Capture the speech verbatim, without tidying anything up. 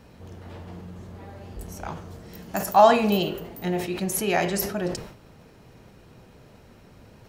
So that's all you need. And if you can see, I just put a